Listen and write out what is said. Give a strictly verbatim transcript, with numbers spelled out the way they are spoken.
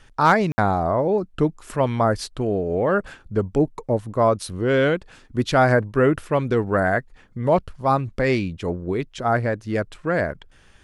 I now took from my store the book of God's word, which I had brought from the wreck, not one page of which I had yet read.